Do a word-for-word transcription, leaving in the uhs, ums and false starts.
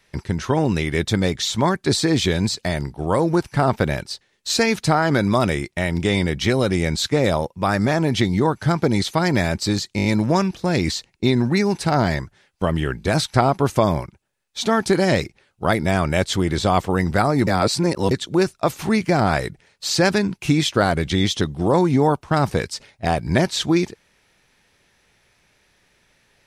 and control needed to make smart decisions and grow with confidence. Save time and money and gain agility and scale by managing your company's finances in one place in real time from your desktop or phone. Start today. Right now, NetSuite is offering valuable insights with a free guide. Seven key strategies to grow your profits at NetSuite.